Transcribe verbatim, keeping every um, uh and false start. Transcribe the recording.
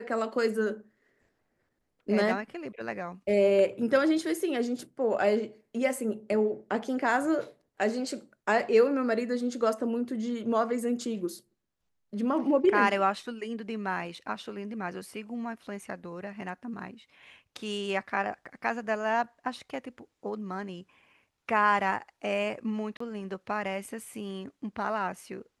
aquela coisa, É, dá um né? equilíbrio legal. É, então a gente fez assim, a gente, pô, a- e assim, eu, aqui em casa, a gente, a- eu e meu marido, a gente gosta muito de móveis antigos, de mo- mobília Cara, eu antiga. acho lindo demais. Acho lindo demais. Eu sigo uma influenciadora, Renata Mais, que a, cara, a casa dela, acho que é tipo Old Money. Cara, é muito lindo. Parece assim um palácio.